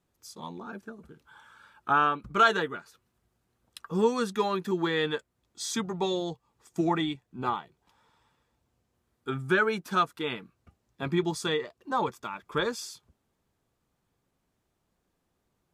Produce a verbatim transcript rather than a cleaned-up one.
It's on live television. Um, but I digress. Who is going to win Super Bowl forty-nine? A very tough game. And people say, no, it's not, Chris.